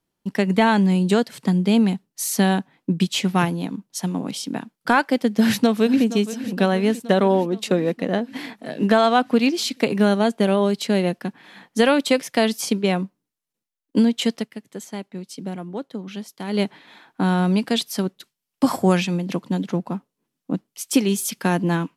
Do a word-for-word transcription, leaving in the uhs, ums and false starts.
и когда оно идет в тандеме с бичеванием самого себя. Как это должно выглядеть должно в голове здорового человека? Да? Голова курильщика и голова здорового человека. Здоровый человек скажет себе: ну, что-то как-то сапи у тебя работы уже стали, мне кажется, вот похожими друг на друга. Вот стилистика одна,